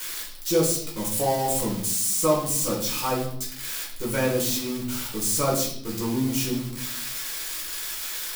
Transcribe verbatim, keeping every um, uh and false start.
just a fall from some such height, the vanishing of such a delusion.